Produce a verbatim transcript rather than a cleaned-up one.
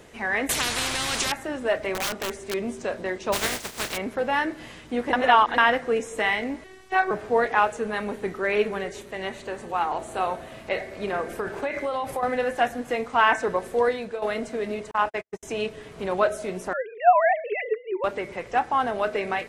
Parents have email addresses that they want their students, to, their children to put in for them. You can automatically send that report out to them with the grade when it's finished as well. So, it, you know, for quick little formative assessments in class or before you go into a new topic to see, you know, what students are, what they picked up on and what they might